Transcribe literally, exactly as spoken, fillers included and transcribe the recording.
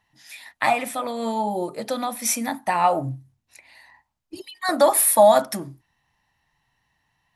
Aí ele falou, eu tô na oficina tal. E me mandou foto.